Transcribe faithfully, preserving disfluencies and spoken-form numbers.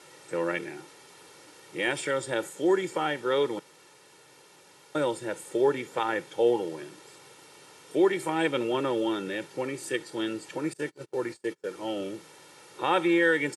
Go right now. The Astros have forty-five road wins. The Royals have forty-five total wins. forty-five and one oh one. They have twenty-six wins. twenty-six and forty-six at home. Javier against